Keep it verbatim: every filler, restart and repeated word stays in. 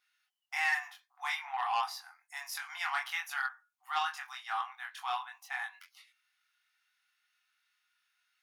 and way more awesome. And so, you know, my kids are relatively young. They're twelve and ten.